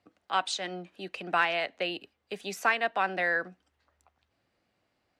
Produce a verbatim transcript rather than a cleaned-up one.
option, you can buy it. They, if you sign up on their